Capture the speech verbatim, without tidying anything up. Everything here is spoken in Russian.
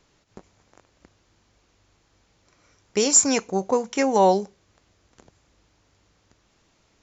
песни куколки лол